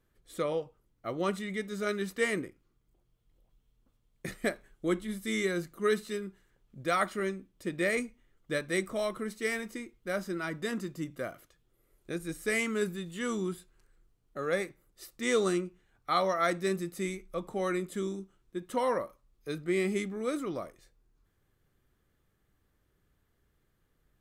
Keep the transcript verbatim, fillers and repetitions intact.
So I want you to get this understanding. What you see as Christian doctrine today that they call Christianity, that's an identity theft. That's the same as the Jews, all right, stealing our identity according to the Torah as being Hebrew Israelites.